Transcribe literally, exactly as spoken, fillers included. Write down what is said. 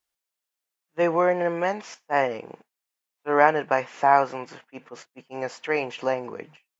They were in an immense setting, surrounded by thousands of people speaking a strange language.